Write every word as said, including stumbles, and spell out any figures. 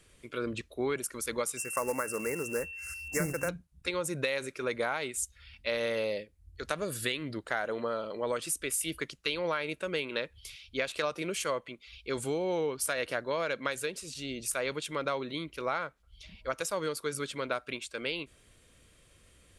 por exemplo, de cores que você gosta, você falou mais ou menos, né? E eu acho que até tem umas ideias aqui legais. É... Eu tava vendo, cara, uma, uma loja específica que tem online também, né? E acho que ela tem no shopping. Eu vou sair aqui agora, mas antes de, de sair eu vou te mandar o link lá. Eu até salvei umas coisas, vou te mandar a print também.